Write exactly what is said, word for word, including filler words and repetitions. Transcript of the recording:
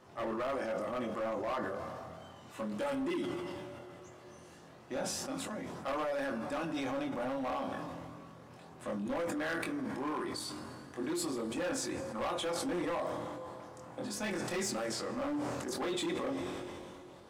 I would rather have the honey brown lager from Dundee. Yes, that's right. I'd rather have Dundee honey brown lager from North American Breweries, producers of Genesee in Rochester, New York. I just think it tastes nicer, man. It's way cheaper.